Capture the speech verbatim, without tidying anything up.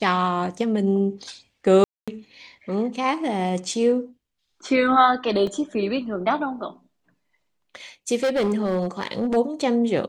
trò cho mình cười, cũng khá là chill. Chill ha, cái đấy chi phí bình thường đắt không cậu? Chi phí bình thường khoảng bốn trăm rưỡi